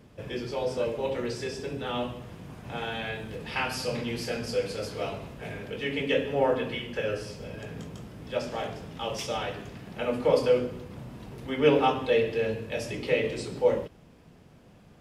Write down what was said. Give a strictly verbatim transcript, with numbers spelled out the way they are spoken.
This is also water resistant now and has some new sensors as well. Uh, but you can get more of the details uh, just right outside. And of course, though, we will update the S D K to support